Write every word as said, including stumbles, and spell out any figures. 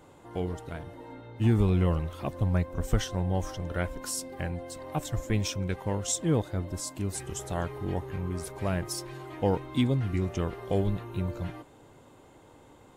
over time. You will learn how to make professional motion graphics, and after finishing the course you will have the skills to start working with clients or even build your own income